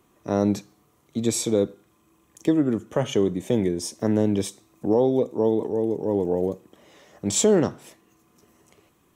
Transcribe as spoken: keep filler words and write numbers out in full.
and you just sort of give it a bit of pressure with your fingers, and then just roll it, roll it, roll it, roll it, roll it, and sure enough,